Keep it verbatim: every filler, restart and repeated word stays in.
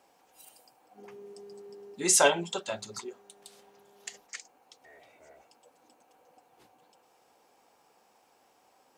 Devi stare molto attento, zio.